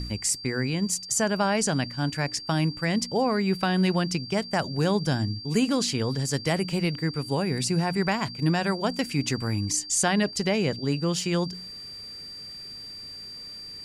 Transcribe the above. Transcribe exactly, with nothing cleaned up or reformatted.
Experienced set of eyes on a contract's fine print, or you finally want to get that will done? Legal Shield has a dedicated group of lawyers who have your back, no matter what the future brings. Sign up today at Legal Shield.